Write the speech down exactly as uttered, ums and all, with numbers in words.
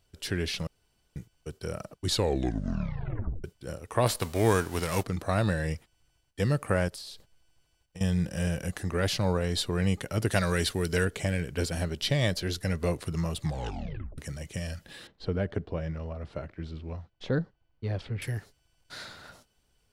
traditionally, but uh, we saw a little bit. But, uh, across the board with an open primary, Democrats in a, a congressional race or any other kind of race where their candidate doesn't have a chance, they're just going to vote for the most Republican they can. So that could play into a lot of factors as well. Sure. Yeah, for sure.